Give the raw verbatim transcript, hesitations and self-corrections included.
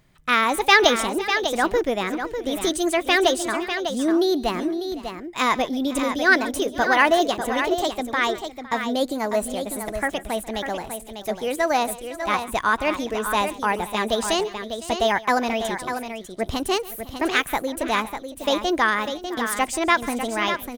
As a foundation, so don't poo-poo them. These teachings are foundational. You need them, uh, but you need to move beyond them too. But what are they again? So we can take the bite of making a list here. This is the perfect place to make a list. So here's the list that the author of Hebrews says are the foundation, but they are elementary teachings. Repentance from acts that lead to death, faith in God, instruction about cleansing rites,